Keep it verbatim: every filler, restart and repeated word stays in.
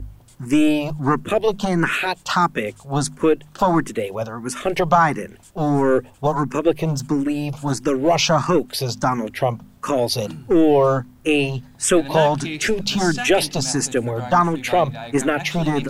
The Republican hot topic was put forward today, whether it was Hunter Biden or what Republicans believe was the Russia hoax, as Donald Trump calls it, or a so-called two-tiered justice system where Donald Trump is not treated